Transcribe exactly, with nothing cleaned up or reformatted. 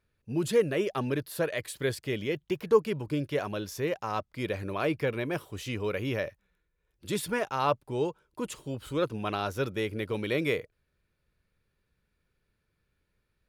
مجھے نئی امرتسر ایکسپریس کے لیے ٹکٹوں کی بکنگ کے عمل سے آپ کی رہنمائی کرنے میں خوشی ہو رہی ہے، جس میں آپ کو کچھ خوبصورت مناظر دیکھنے کو ملیں گے۔